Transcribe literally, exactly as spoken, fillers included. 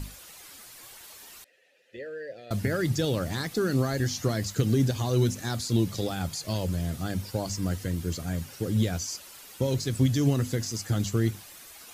Uh, Barry Diller, actor and writer strikes could lead to Hollywood's absolute collapse. Oh man, I am crossing my fingers. I am, yes. Folks, if we do want to fix this country,